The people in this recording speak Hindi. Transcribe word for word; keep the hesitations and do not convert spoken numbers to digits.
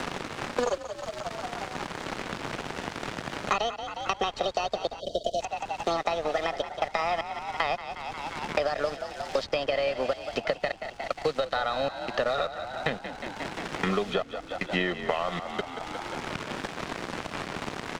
अरे ऐप में एक्चुअली क्या है कि नहीं होता कि गूगल मैप दिक्कत करता है। कई बार लोग पूछते हैं कि अरे गूगल दिक्कत कर, खुद बता रहा हूँ इस तरह हम लोग जा ये बाम